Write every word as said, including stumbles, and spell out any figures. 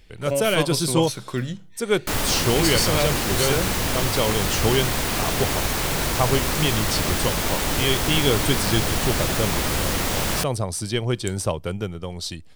那再来就是说，这个球员好像我跟当教练，球员打不好，他会面临几个状况。因为第一个最直接做板凳嘛，上场时间会减少等等的东西。